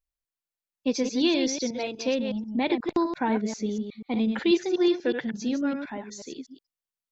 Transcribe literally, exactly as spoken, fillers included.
It is used in maintaining medical privacy and increasingly for consumer privacy.